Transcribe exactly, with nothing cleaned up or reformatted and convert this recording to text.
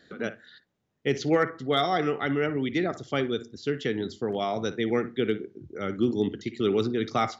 But, uh, it's worked well. I know. I remember we did have to fight with the search engines for a while that they weren't going to. Uh, Google in particular wasn't going to classify